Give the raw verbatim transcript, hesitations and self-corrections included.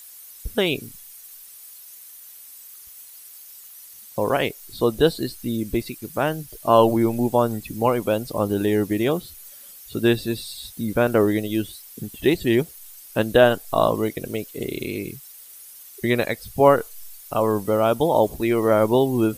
plane. Alright, so this is the basic event. Uh, we will move on into more events on the later videos. So this is the event that we're going to use in today's video, and then uh, we're going to make a we're going to export our variable, our player variable, with